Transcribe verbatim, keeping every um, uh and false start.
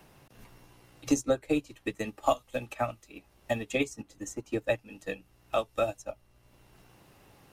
It is located within Parkland County and adjacent to the city of Edmonton, Alberta.